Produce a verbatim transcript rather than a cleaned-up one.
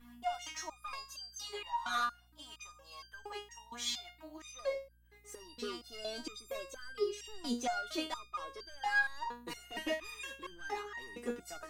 要是触犯禁忌的人啊，一整年都会诸事不顺。所以这一天就是在家里睡一觉睡到饱就对了。另外啊，还有一个比较可